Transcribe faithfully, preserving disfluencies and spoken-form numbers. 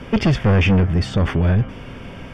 latest version of this software